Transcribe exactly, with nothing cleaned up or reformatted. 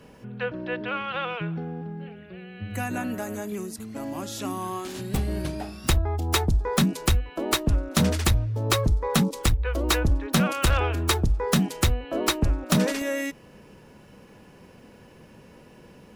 Galandanya Music Promotion.